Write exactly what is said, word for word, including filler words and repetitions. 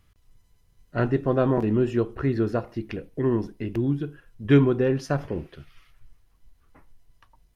Indépendamment des mesures prises aux articles onze et douze, deux modèles s'affrontent.